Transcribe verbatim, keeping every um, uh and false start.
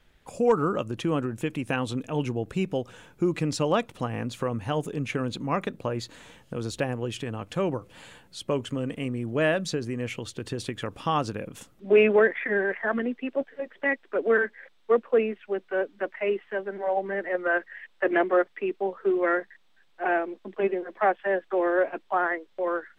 quarter of the two hundred fifty thousand eligible people who can select plans from Health Insurance Marketplace that was established in October. Spokesman Amy Webb says the initial statistics are positive. We weren't sure how many people to expect, but we're we're pleased with the, the pace of enrollment and the, the number of people who are um, completing the process or applying for